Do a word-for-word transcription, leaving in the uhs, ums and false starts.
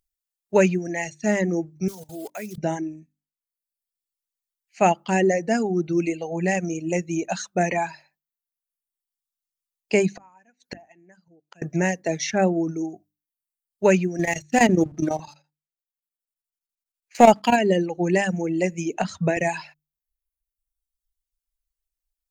ويوناثان ابنه أيضا. فقال داود للغلام الذي أخبره: كيف عرفت أنه قد مات شاول ويوناثان ابنه؟ فقال الغلام الذي أخبره: